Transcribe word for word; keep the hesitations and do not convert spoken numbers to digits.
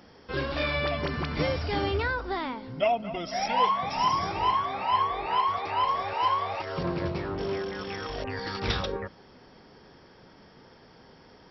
Who's going out there? Number six.